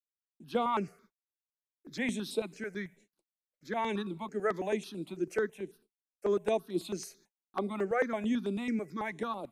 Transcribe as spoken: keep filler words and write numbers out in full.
John, Jesus said through the John in the book of Revelation to the church of Philadelphia, says, I'm going to write on you the name of my God.